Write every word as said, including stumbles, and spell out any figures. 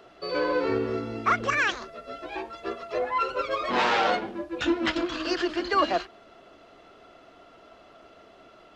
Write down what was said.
Okay. Even if you do have